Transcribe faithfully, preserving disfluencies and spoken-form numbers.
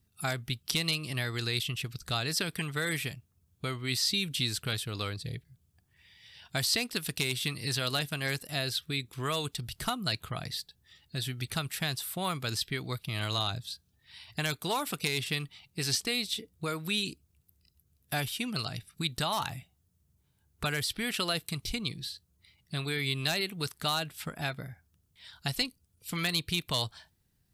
our beginning in our relationship with God. It's our conversion, where we receive Jesus Christ, our Lord and Savior. Our sanctification is our life on earth as we grow to become like Christ, as we become transformed by the Spirit working in our lives. And our glorification is a stage where we, our human life, we die, but our spiritual life continues, and we are united with God forever. I think for many people,